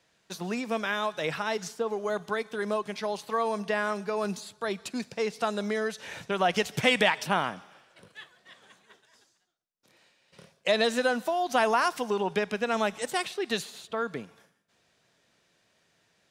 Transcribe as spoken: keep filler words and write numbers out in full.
Just leave them out. They hide silverware, break the remote controls, throw them down, go and spray toothpaste on the mirrors. They're like, it's payback time. And as it unfolds, I laugh a little bit, but then I'm like, it's actually disturbing.